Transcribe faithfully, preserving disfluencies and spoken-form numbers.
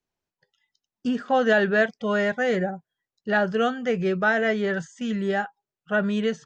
hijo de Alberto Herrera, ladrón de Guevara y Ercilia Ramírez